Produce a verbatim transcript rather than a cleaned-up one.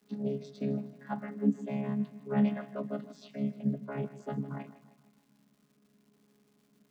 H two, covered with sand, running up the little street in the bright sunlight.